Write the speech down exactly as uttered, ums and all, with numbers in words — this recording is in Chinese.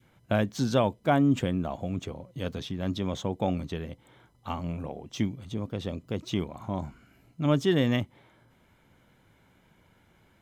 来制造甘泉老红酒，也就是咱今麦所讲的这个红露酒，今麦加上介酒啊哈。那么这个呢，